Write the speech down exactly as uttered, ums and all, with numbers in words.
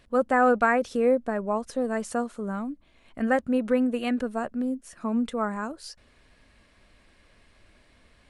Wilt thou abide here by Walter thyself alone, and let me bring the imp of Upmeads home to our house?"